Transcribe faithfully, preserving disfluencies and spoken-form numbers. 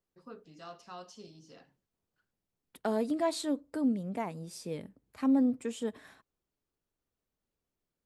会比较挑剔一些。呃，应该是更敏感一些。他们就是